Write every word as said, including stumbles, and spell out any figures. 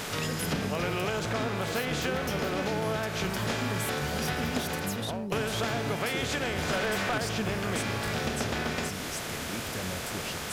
A little less conversation, a little more action. All this aggravation ain't satisfaction in me.